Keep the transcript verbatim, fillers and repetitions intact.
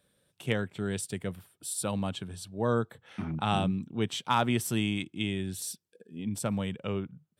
characteristic of so much of his work, mm-hmm. um, which obviously is in some way owed